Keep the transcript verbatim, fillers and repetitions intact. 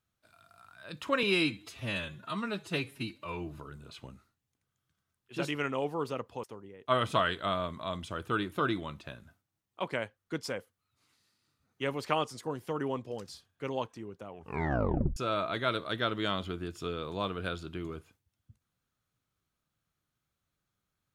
twenty-eight ten. I'm going to take the over in this one. Is Just, that even an over, or is that a plus thirty-eight? Oh, sorry. Um, I'm sorry. thirty, thirty-one ten. Okay, good save. You have Wisconsin scoring thirty-one points. Good luck to you with that one. It's, uh, I got to I got to be honest with you. It's uh, a lot of it has to do with